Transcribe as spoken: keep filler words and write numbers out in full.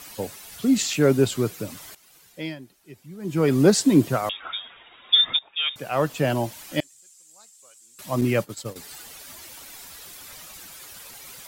please share this with them. And if you enjoy listening to our, to our channel, and hit the like button on the episodes.